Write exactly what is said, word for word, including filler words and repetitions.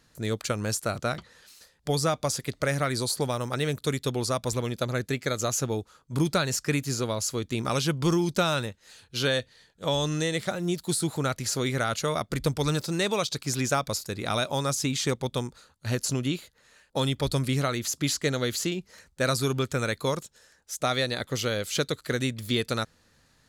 občan mesta a tak. Po zápase, keď prehrali so Slovanom, a neviem, ktorý to bol zápas, lebo oni tam hrali trikrát za sebou, brutálne skritizoval svoj tým, ale že brutálne, že on nenechal nitku suchu na tých svojich hráčov a pritom podľa mňa to nebol až taký zlý zápas vtedy, ale on asi išiel potom hecnúť ich. Oni potom vyhrali v Spišskej Novej Vsi, teraz urobil ten rekord, staviane akože všetok kredit, vie to na